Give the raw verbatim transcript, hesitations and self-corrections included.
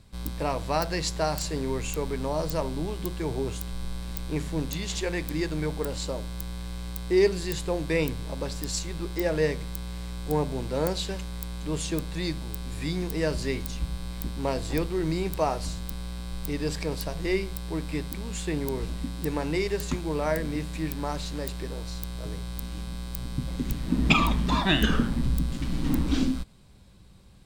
Cravada está, Senhor, sobre nós a luz do teu rosto. Infundiste a alegria do meu coração. Eles estão bem, abastecidos e alegres, com abundância do seu trigo, vinho e azeite. Mas eu dormi em paz e descansarei, porque tu, Senhor, de maneira singular me firmaste na esperança. Amém.